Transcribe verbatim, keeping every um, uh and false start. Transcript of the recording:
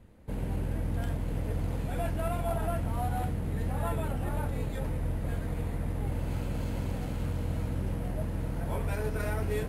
Oğlum ben de dayan değil.